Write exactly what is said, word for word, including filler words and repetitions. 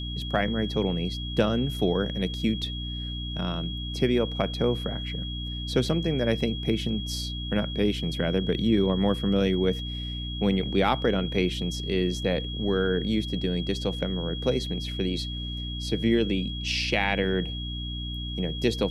is primary total knee, done for an acute um, tibial plateau fracture. So something that I think patients, or not patients rather, but you are more familiar with when you, we operate on patients is that we're used to doing distal femoral replacements for these severely shattered, you know, distal